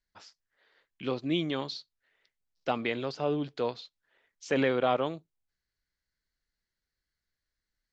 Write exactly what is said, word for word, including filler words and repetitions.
Los niños, también los adultos, celebraron